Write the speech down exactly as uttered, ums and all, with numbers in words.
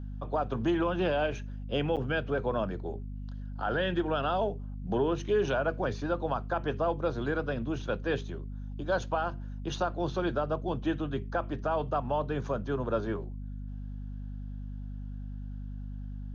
a quatro bilhões de reais em movimento econômico. Além de Blumenau, Brusque já era conhecida como a capital brasileira da indústria têxtil e Gaspar está consolidada com o título de capital da moda infantil no Brasil.